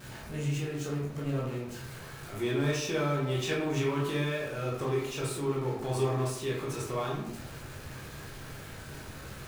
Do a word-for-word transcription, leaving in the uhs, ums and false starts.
než když je člověk úplně labirint. Věnuješ něčemu v životě tolik času nebo pozornosti jako cestování?